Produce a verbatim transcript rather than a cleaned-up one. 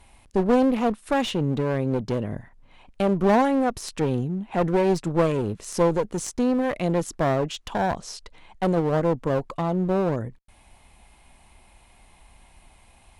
The wind had freshened during the dinner, and blowing upstream had raised waves so that the steamer and its barge tossed, and the water broke on board.